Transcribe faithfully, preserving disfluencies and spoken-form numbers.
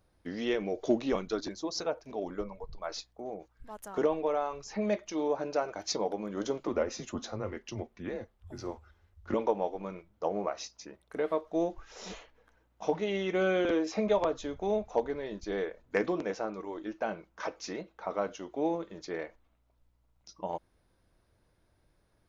위에 뭐 고기 얹어진 소스 같은 거 올려놓은 것도 맛있고 맞아. 그런 거랑 생맥주 한 잔 같이 먹으면 요즘 또 날씨 좋잖아 맥주 먹기에 그래서 그런 거 먹으면 너무 맛있지. 그래갖고 거기를 생겨가지고 거기는 이제 내돈내산으로 일단 갔지. 가가지고 이제 어